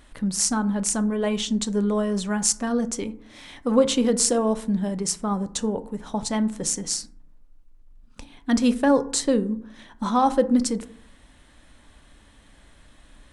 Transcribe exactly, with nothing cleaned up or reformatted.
Malcolm's son had some relation to the lawyer's rascality, of which he had so often heard his father talk with hot emphasis. And he felt, too, a half-admitted